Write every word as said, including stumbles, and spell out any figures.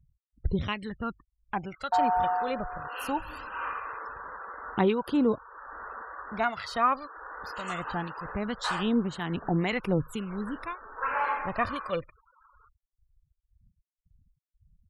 פתיחת דלתות, הדלתות שנפרקו לי בפרצוף, היו כאילו, גם עכשיו, זאת אומרת שאני כותבת שירים ושאני עומדת להוציא מוזיקה, לקח לי כל